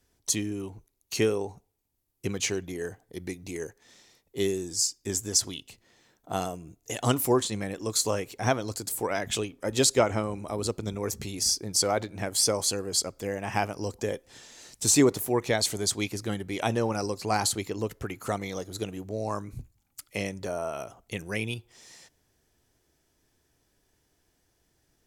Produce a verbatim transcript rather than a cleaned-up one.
to kill a mature deer, a big deer, is is this week. Um, unfortunately, man, it looks like I haven't looked at the for actually. I just got home. I was up in the North Piece, and so I didn't have cell service up there, and I haven't looked at to see what the forecast for this week is going to be. I know when I looked last week, it looked pretty crummy, like it was going to be warm and uh, and rainy.